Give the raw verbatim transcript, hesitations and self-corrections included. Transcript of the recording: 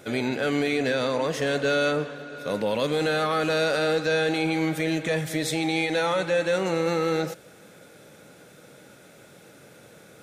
من أمرنا رشدا فضربنا على آذانهم في الكهف سنين عددا